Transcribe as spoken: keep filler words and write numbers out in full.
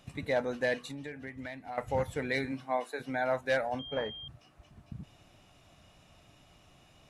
Despicable that gingerbread men are forced to live in houses made of their own clay.